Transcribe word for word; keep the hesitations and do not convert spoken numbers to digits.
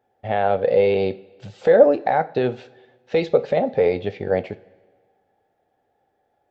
have a fairly active Facebook fan page if you're interested.